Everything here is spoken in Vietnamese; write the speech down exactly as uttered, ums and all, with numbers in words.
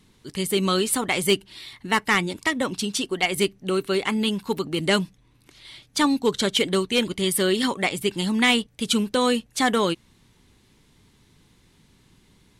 thế giới mới sau đại dịch và cả những tác động chính trị của đại dịch đối với an ninh khu vực Biển Đông. Trong cuộc trò chuyện đầu tiên của Thế giới hậu đại dịch ngày hôm nay thì chúng tôi trao đổi